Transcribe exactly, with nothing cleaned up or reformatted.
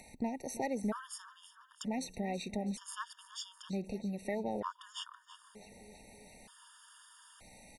Not the slightest notice. To my surprise, she told me they're taking a farewell.